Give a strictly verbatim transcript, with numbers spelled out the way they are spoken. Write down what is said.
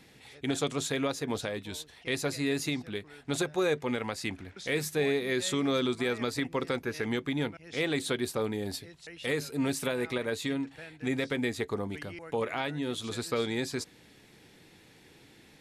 y nosotros se lo hacemos a ellos. Es así de simple. No se puede poner más simple. Este es uno de los días más importantes, en mi opinión, en la historia estadounidense. Es nuestra declaración de independencia económica. Por años, los estadounidenses